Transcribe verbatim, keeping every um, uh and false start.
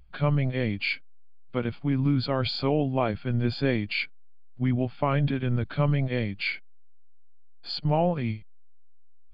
coming age, but if we lose our soul life in this age, we will find it in the coming age. Small e.